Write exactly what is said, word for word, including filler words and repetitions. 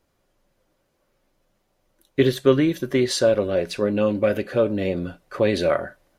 It is believed that these satellites were known by the code name Quasar.